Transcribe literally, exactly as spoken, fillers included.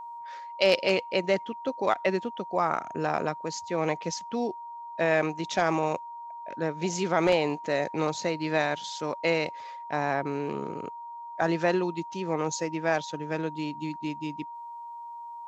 E, e, ed, è tutto qua, ed è tutto qua la, la questione, che se tu ehm, diciamo visivamente non sei diverso e ehm, a livello uditivo non sei diverso, a livello di, di, di, di, di